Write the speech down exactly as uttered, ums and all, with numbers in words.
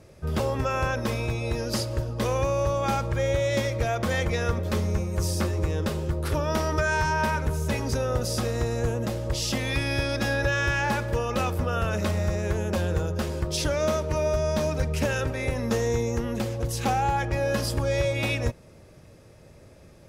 On my knees, oh, I beg, I beg and plead, singing, come out of things unsaid. Shouldn't I pull off my head? And a trouble that can't be named, a tiger's waiting.